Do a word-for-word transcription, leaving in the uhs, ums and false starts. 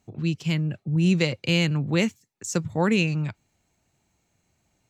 we can weave it in with supporting